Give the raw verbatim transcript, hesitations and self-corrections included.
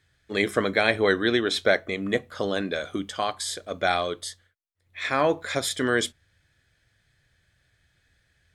from a guy who I really respect named Nick Kalenda, who talks about how customers